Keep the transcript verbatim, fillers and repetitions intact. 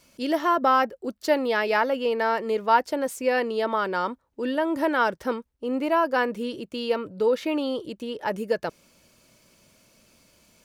इलाहाबाद् उच्चन्यायालयेन निर्वाचनस्य नियमानाम् उल्लङ्घनार्थम् इन्दिरागान्धी इतीयं दोषिणी इति अधिगतम्।